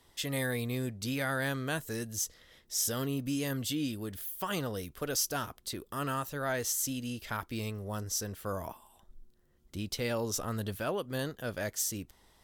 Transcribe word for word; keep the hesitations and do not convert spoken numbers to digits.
revolutionary new D R M methods, Sony B M G would finally put a stop to unauthorized C D copying once and for all. Details on the development of X C